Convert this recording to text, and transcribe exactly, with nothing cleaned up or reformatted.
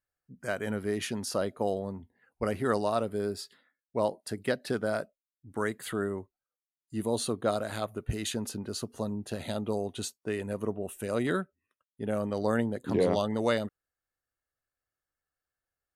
that innovation cycle. And what I hear a lot of is, well, to get to that breakthrough, you've also got to have the patience and discipline to handle just the inevitable failure, you know, and the learning that comes yeah. along the way. I'm